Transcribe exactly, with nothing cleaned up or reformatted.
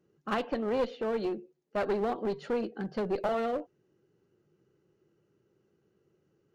I can reassure you that we won't retreat until the oil